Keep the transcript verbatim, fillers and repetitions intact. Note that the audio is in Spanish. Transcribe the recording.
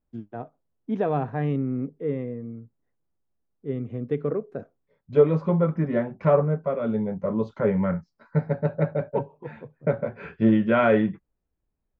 La- y la baja en, en, en gente corrupta. Yo los convertiría en carne para alimentar los caimanes. Y ya ahí